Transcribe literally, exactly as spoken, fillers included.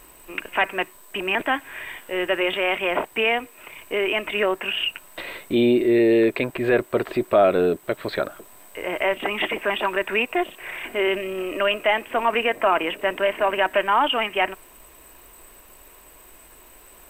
Fátima Pimenta, da B G R S P, entre outros. E quem quiser participar, como é que funciona? As inscrições são gratuitas, no entanto são obrigatórias, portanto é só ligar para nós ou enviar no